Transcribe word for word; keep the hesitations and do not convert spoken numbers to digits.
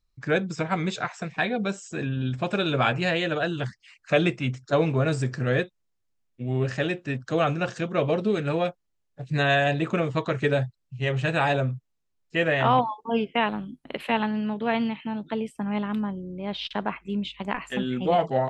ذكريات بصراحة مش أحسن حاجة، بس الفترة اللي بعديها هي اللي بقى اللي خلت تتكون جوانا الذكريات، وخلت تتكون عندنا خبرة برضو اللي هو احنا ليه كنا بنفكر كده، هي مش نهاية العالم كده اه يعني. والله فعلا فعلا الموضوع ان احنا نخلي الثانوية العامة اللي هي الشبح دي مش حاجة احسن حاجة. البعبع